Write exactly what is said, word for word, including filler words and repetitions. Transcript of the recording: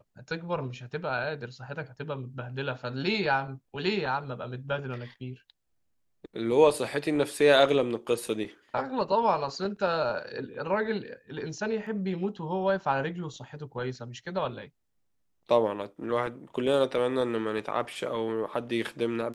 هتكبر مش هتبقى قادر، صحتك هتبقى متبهدلة. فليه يا عم، وليه يا عم ابقى متبهدل وانا كبير؟ اللي هو صحتي النفسية اغلى من القصة دي. اغلى طبعا. اصل انت ال- الراجل، الانسان يحب يموت وهو واقف على رجله وصحته كويسة، مش كده ولا ايه؟ طبعا الواحد كلنا نتمنى ان ما نتعبش او حد يخدمنا